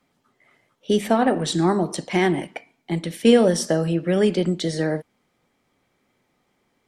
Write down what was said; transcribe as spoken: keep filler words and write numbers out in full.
He thought it was normal to panic and to feel as though he really didn't deserve